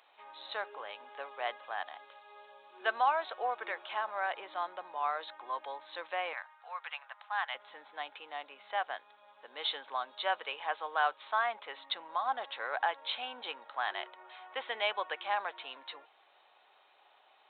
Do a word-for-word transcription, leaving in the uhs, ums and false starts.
circling the red planet. The Mars Orbiter camera is on the Mars Global Surveyor, orbiting the planet since nineteen ninety-seven. The mission's longevity has allowed scientists to monitor a changing planet. This enabled the camera team to